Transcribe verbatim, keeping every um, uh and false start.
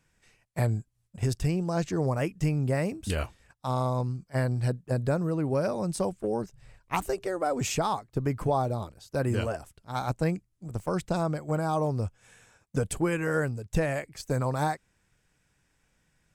And his team last year won eighteen games. Yeah. Um, and had, had done really well and so forth. I think everybody was shocked, to be quite honest, that he yeah. left. I, I think the first time it went out on the, the Twitter and the text and on Act